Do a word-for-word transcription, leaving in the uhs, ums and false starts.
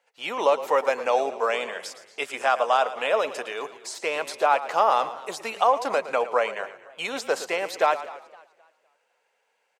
You look for the no-brainers. If you have a lot of mailing to do, Stamps dot com is the ultimate no-brainer. Use the Stamps dot com